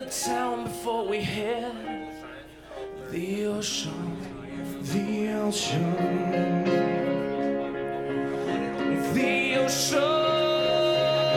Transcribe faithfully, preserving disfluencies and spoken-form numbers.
Town before we hit the ocean, the ocean, the ocean.